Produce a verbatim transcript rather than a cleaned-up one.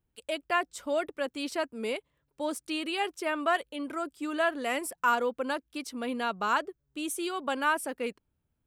एकटा छोट प्रतिशतमे posterior chamber intraocular lens आरोपणक किछु महीना बाद पीसीओ बना सकैत।